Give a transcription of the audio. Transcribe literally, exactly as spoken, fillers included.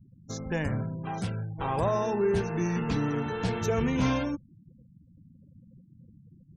stand. I'll always be blue. Tell me